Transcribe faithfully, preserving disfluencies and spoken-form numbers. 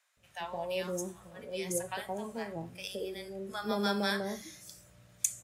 tahun yang luar biasa. Kalian tahu kan keinginan mama-mama